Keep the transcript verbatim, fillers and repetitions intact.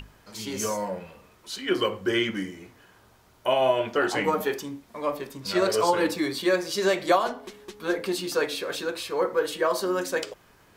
She's young. She is a baby. Um, thirteen. I'm going fifteen. I'm going fifteen. She nah, looks older see. too. She looks, she's like young, because she's like short. She looks short, but she also looks like